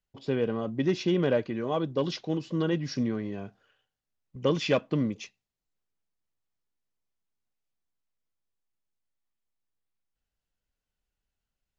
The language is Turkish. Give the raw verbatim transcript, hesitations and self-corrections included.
Çok severim abi. Bir de şeyi merak ediyorum abi, dalış konusunda ne düşünüyorsun ya? Dalış yaptın mı hiç?